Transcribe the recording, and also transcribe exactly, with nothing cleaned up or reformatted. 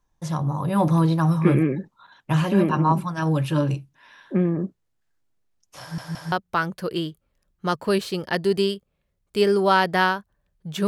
小猫，因为我朋友经常会回国，嗯然后他就会把猫嗯放在我这里。嗯 ꯄꯥꯡꯊꯣꯛꯏ꯫ ꯃꯈꯣꯏꯁꯤꯡ ꯑꯗꯨꯗꯤ ꯇꯤꯜꯋꯥꯗꯥ